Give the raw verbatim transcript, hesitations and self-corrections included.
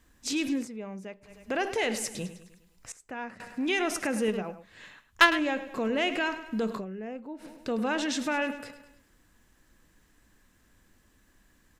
Dziwny związek, braterski. Stach nie rozkazywał, ale jak kolega do kolegów, towarzysz walk,